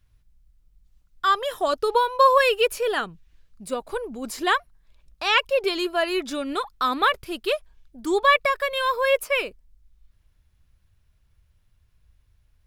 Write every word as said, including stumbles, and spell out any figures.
আমি হতভম্ব হয়ে গেছিলাম যখন বুঝলাম একই ডেলিভারির জন্য আমার থেকে দুবার টাকা নেওয়া হয়েছে!